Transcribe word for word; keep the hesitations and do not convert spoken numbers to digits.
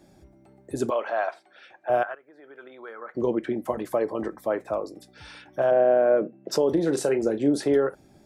is about half. Uh, and it gives me a bit of leeway where I can go between forty-five hundred and five thousand. Uh, so these are the settings I'd use here.